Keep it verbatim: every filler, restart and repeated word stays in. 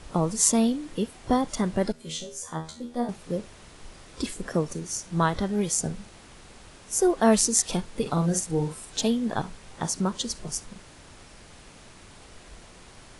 All the same, if bad-tempered officials had to be dealt with, difficulties might have arisen. So Ursus kept the honest wolf chained up as much as possible.